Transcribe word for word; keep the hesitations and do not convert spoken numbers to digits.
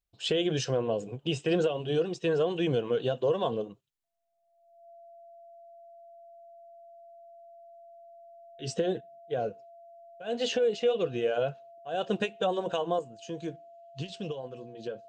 şey gibi düşünmem lazım. İstediğim zaman duyuyorum, istediğim zaman duymuyorum. Ya doğru mu anladım? İşte ya bence şöyle şey olurdu ya. Hayatın pek bir anlamı kalmazdı. Çünkü hiç mi dolandırılmayacağım?